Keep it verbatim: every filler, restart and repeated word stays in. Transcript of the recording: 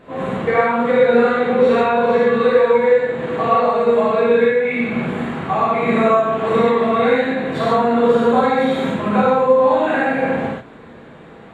क्या उनके खजाने को शराबों से गुजरे होंगे और हज़रत फातिमा बेटी आपकी किताब हज़रत